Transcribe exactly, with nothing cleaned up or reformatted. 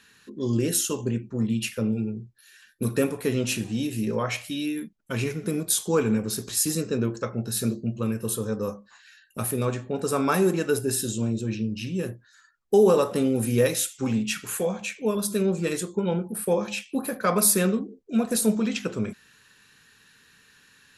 ler sobre política no, no tempo que a gente vive, eu acho que a gente não tem muita escolha, né? Você precisa entender o que está acontecendo com o planeta ao seu redor. Afinal de contas, a maioria das decisões hoje em dia, ou ela tem um viés político forte, ou elas têm um viés econômico forte, o que acaba sendo uma questão política também.